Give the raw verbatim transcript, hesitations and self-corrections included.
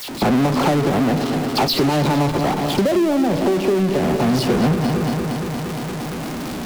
ありますかみたいな、あってない派とか、左はね、交渉みたいな感じですよね。